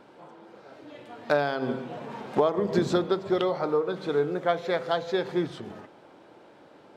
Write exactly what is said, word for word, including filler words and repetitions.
waa runtii soo dadkii hore waxaa la odhan jiray ninkaa sheekhaa sheekhiisu